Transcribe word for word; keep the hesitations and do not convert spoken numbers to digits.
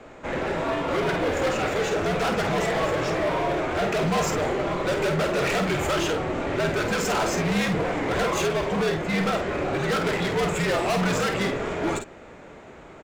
يقول لك ما ينفعش الفشل، انت عندك مصنع فشل، انت المصنع، ده انت تبدل حمل الفشل، ده انت تسع سنين ما خدتش الا بطوله يتيمه اللي جاب لك الاجوان فيها امر ذكي.